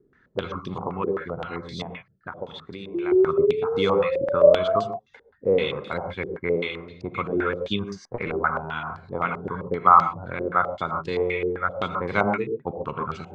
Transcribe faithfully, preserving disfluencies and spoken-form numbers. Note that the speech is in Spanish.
de los últimos rumores que van a rediseñar la home screen, las notificaciones y todo eso, eh, parece ser que, que con iOS quince le van a, le van a hacer un revamp eh, bastante, bastante grande, o por lo menos